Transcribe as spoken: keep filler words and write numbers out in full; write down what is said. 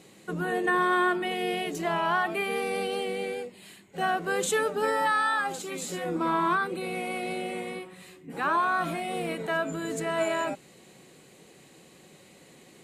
शुभ नामे जागे तब शुभ आशीष मांगे, गाहे तब जय